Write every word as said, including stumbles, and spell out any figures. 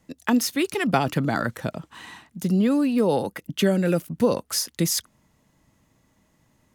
And speaking about America, the New York Journal of Books describes